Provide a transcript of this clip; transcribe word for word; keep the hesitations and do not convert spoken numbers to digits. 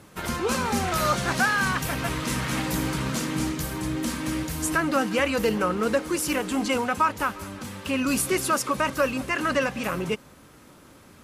Stando al diario del nonno, da qui si raggiunge una porta che lui stesso ha scoperto all'interno della piramide.